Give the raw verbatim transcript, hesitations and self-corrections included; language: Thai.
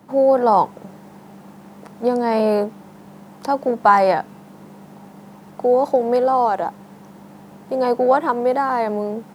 พูดหรอกยังไงถ้ากูไปอ่ะกูก็คงไม่รอดอ่ะยังไงกูก็ทำไม่ได้อ่ะมึง